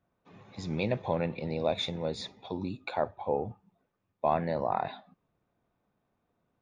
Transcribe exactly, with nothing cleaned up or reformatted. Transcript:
His main opponent in the election was Policarpo Bonilla.